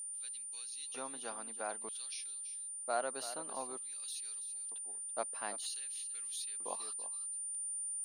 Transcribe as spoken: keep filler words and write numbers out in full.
جام جهانی برگزار شد و عربستان آبروی آسیا رو برد و پنج صفر به روسیه باخت.